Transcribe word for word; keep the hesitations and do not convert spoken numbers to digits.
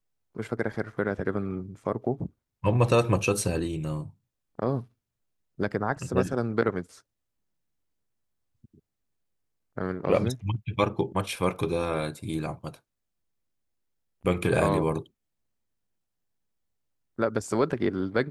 مش فاكر اخر فرقه، تقريبا فاركو. هما ثلاث ماتشات سهلين اه. اه، لكن عكس مثلا بيراميدز. فاهم لا بس قصدي؟ ماتش فاركو، ماتش فاركو ده تقيل عامة. بنك الأهلي اه، برضه. لا بس بقول لك إيه، البنك